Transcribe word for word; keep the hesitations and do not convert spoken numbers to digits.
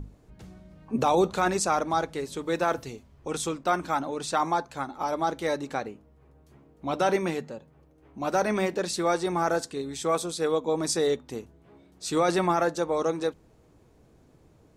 दाऊद खान इस आरमार के सूबेदार थे और सुल्तान खान और शामात खान आरमार के अधिकारी। मदारी मेहतर मदारी मेहतर शिवाजी महाराज के विश्वासु सेवकों में से एक थे। शिवाजी महाराज जब औरंगजेब